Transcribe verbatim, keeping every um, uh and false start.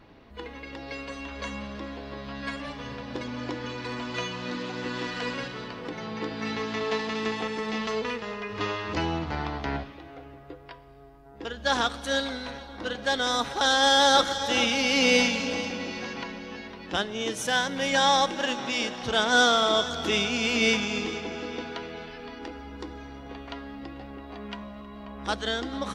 برده هقتل برده ناختی کنیسم یا بر بیترختی قدرم